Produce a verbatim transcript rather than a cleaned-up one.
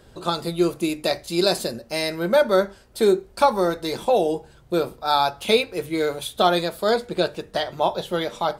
Continue with the Deck G lesson, and remember to cover the hole with uh, tape if you're starting at first, because the deck mark is very hard